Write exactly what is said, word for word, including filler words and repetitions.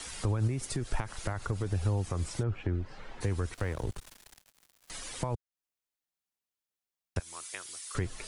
but when these two packed back over the hills on snowshoes, they were trailed. Follow them on Antler Creek.